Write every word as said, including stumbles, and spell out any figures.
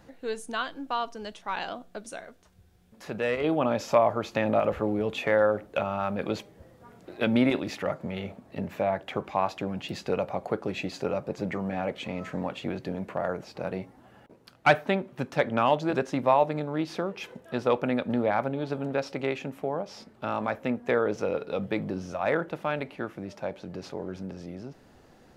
who is not involved in the trial, observed. Today, when I saw her stand out of her wheelchair, um, it was immediately struck me, in fact, her posture when she stood up, how quickly she stood up. It's a dramatic change from what she was doing prior to the study. I think the technology that's evolving in research is opening up new avenues of investigation for us. Um, I think there is a, a big desire to find a cure for these types of disorders and diseases.